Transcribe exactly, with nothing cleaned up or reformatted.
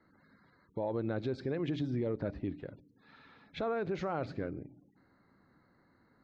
با آب نجس که نمیشه چیز دیگر رو تطهیر کرد. شرایطش رو عرض کردیم.